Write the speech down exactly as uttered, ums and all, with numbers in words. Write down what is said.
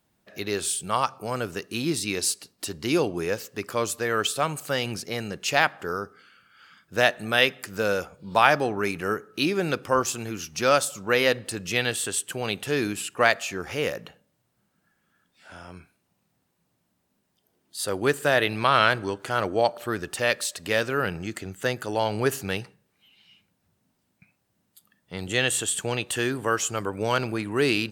It is not one of the easiest to deal with because there are some things in the chapter that make the Bible reader, even the person who's just read to Genesis twenty-two, scratch your head. Um, so with that in mind, we'll kind of walk through the text together and you can think along with me. In Genesis twenty-two, verse number one, we read,